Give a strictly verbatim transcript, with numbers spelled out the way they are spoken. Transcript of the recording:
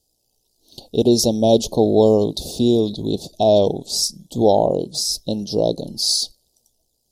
It is a magical world filled with elves, dwarves, and dragons.